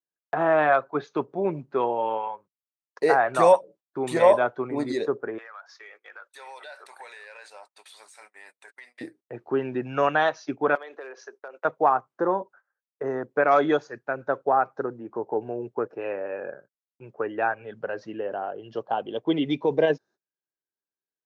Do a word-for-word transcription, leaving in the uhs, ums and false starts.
Eh, a questo punto E eh ti no, ho tu ti mi hai ho dato un come indizio dire prima, sì, mi hai dato ti un avevo indizio detto qual prima. era, esatto, sostanzialmente, quindi E quindi non è sicuramente del 'settantaquattro, ehm, però io settantaquattro dico comunque che in quegli anni il Brasile era ingiocabile. Quindi dico Bras